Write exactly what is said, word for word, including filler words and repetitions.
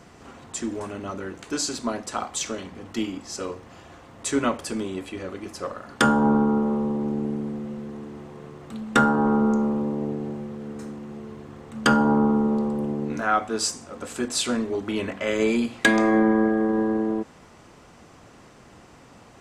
to one another. This is my top string, a D, so tune up to me if you have a guitar. Now this, the fifth string will be an A.